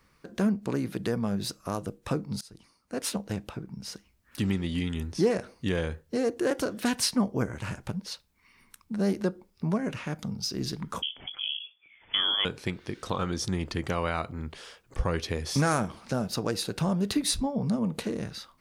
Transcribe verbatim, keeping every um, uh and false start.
But don't believe the demos are the potency. That's not their potency. Do you mean the unions? Yeah. Yeah. Yeah, that, that's not where it happens. They, the where it happens is in... I don't think that climbers need to go out and protest. No, no, it's a waste of time. They're too small. No one cares.